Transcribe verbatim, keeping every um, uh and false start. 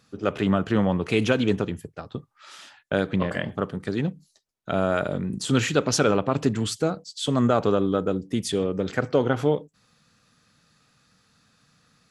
la prima, il primo mondo, che è già diventato infettato, uh, quindi okay. è proprio un casino. Uh, sono riuscito a passare dalla parte giusta, sono andato dal, dal tizio, dal cartografo,